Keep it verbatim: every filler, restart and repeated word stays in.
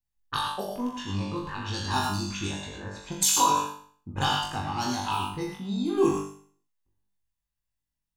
A oprócz niego także dawni przyjaciele z przedszkola. Bratka Wania, Antek i Lulu.